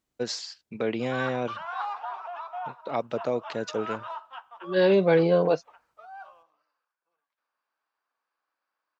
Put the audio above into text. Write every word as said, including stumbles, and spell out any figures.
बस बढ़िया है यार। तो आप बताओ क्या चल रहा है? मैं भी बढ़िया हूँ बस।